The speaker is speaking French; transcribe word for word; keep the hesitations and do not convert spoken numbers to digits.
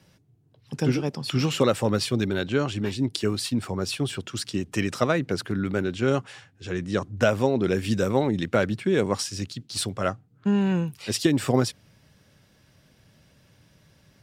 en termes toujours, de rétention. Toujours sur la formation des managers, j'imagine qu'il y a aussi une formation sur tout ce qui est télétravail, parce que le manager, j'allais dire d'avant, de la vie d'avant, il n'est pas habitué à voir ses équipes qui ne sont pas là. Mmh. Est-ce qu'il y a une formation ?